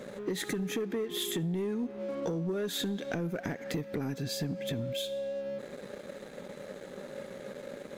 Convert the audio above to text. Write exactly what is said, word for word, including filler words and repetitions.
This contributes to new or worsened overactive bladder symptoms.